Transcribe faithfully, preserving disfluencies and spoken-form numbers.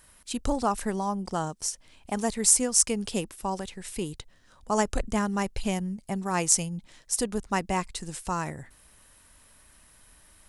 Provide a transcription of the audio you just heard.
She pulled off her long gloves and let her sealskin cape fall at her feet, while I put down my pen and, rising, stood with my back to the fire.